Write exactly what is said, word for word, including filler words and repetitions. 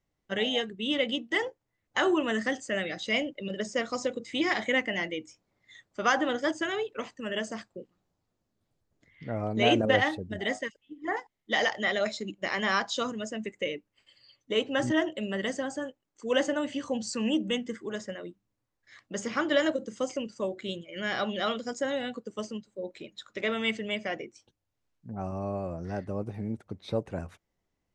طرية كبيرة جدا أول ما دخلت ثانوي، عشان المدرسة الخاصة اللي كنت فيها آخرها كان إعدادي. فبعد ما دخلت ثانوي رحت مدرسة حكومة. اه، لقيت نقلة بقى وحشة دي. مدرسة فيها، لا لا نقلة وحشة جدا. أنا قعدت شهر مثلا في اكتئاب. لقيت مثلا المدرسة مثلا في أولى ثانوي في خمسمية بنت في أولى ثانوي. بس الحمد لله أنا كنت في فصل متفوقين، يعني أنا من أول ما دخلت ثانوي أنا كنت في فصل متفوقين عشان كنت جايبة مية في المية في إعدادي. اه لا، ده واضح ان انت كنت شاطرة.